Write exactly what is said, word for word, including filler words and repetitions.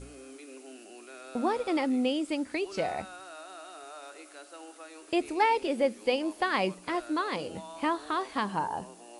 What an amazing creature! Its leg is the same size as mine. Ha ha ha ha.